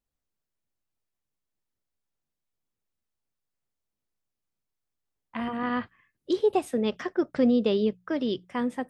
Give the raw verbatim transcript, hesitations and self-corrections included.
ああ、いいですね。各国でゆっくり観察